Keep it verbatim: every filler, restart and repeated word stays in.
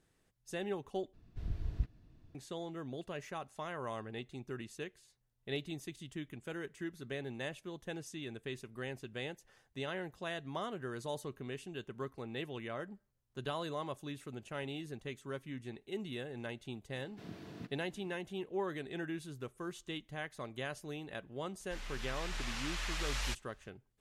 Samuel Colt cylinder multi-shot firearm in eighteen thirty-six. In eighteen sixty-two, Confederate troops abandoned Nashville, Tennessee in the face of Grant's advance. The ironclad Monitor is also commissioned at the Brooklyn Naval Yard. The Dalai Lama flees from the Chinese and takes refuge in India in nineteen ten. In nineteen nineteen, Oregon introduces the first state tax on gasoline at one cent per gallon to be used for road construction.